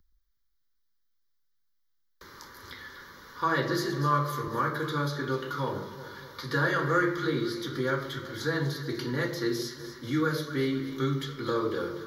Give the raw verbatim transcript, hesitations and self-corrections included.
Hi, this is Mark from Microtasker dot com. Today I'm very pleased to be able to present the Kinetis U S B boot loader.